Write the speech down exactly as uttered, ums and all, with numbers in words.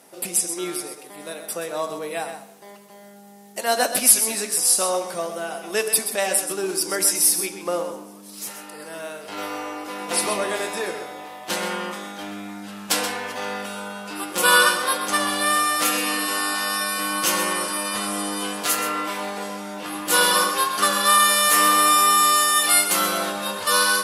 piece of music if you let it play all the way out. And now that piece of music is a song called uh, Live Too Fast Blues, Mercy Sweet Mo. And uh, that's what we're going to do.